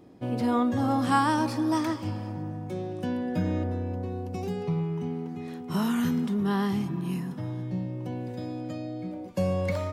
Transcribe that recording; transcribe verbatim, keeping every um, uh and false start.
You don't know how to lie or undermine you.